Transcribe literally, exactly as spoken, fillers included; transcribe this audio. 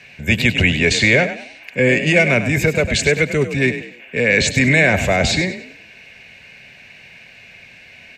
δική του ηγεσία, ή αν αντίθετα πιστεύετε ότι στη νέα φάση